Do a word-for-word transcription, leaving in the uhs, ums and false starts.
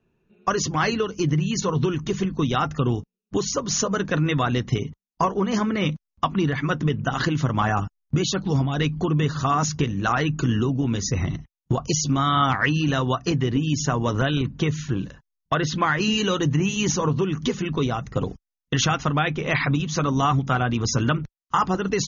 और इस्माइल और इदरीस और दुल्किफ्ल को याद करो, वो सब सब्र करने वाले थे और उन्हें हमने अपनी रहमत में दाखिल फरमाया। बेशक वो हमारे कुर्बे खास के लायक लोगों में से हैं। व इस्माइल व इदरीस व दुल्किफ्ल, और इस्माइल और इदरीस और दुल्किफ्ल को याद करो। इरशाद फरमाया कि ए हबीब सल्लल्लाहु तआला अलैहि वसल्लम, आप हजरत